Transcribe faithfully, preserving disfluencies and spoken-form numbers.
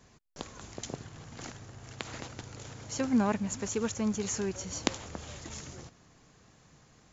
Все в норме, спасибо, что интересуетесь.